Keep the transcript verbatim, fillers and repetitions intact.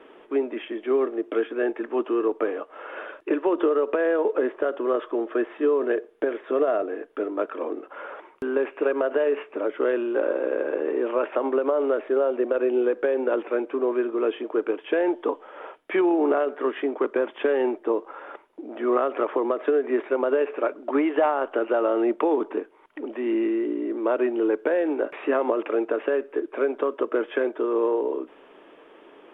quindici giorni precedenti il voto europeo. Il voto europeo è stata una sconfissione personale per Macron. L'estrema destra, cioè il, il Rassemblement National di Marine Le Pen al trentuno virgola cinque per cento, più un altro cinque per cento di un'altra formazione di estrema destra guidata dalla nipote di Marine Le Pen, siamo al trentasette trentotto per cento